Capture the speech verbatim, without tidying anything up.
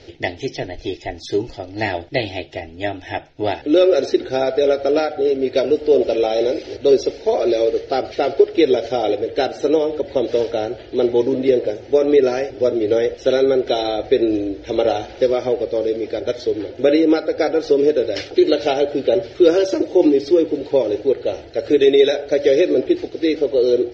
ดังที่เจ้าหน้าที่ขั้นสูงของลาวได้ให้การยอมรับว่าเรื่องอันสินค้าแต่ละตลาดนี้มีการลดต้นกันหลายนั้นโดยเฉพาะแล้วตามตามกฎเกณฑ์ราคาแล้วเป็นการสนองกับความต้องการมันบ่ดุลเดียงกันบ่มีหลายบ่มีน้อยฉะนั้นมันก็เป็นธรรมดาแต่ว่าเฮาก็ต้องได้มีการรัดสมบัดนี้มาตรการรัดสมเฮ็ดได้ติดราคาคือกันเพื่อให้สังคมนี่ช่วยคุ้มครองและกวดกาก็คือในนี้แหละเขาจะเฮ็ดมันผิดปกติเขาก็เอิ้น